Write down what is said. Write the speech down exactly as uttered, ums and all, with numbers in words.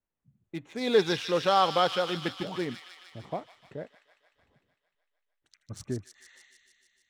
הציל איזה שלושה ארבעה שערים בטוחים. נכון, כן. מסכים.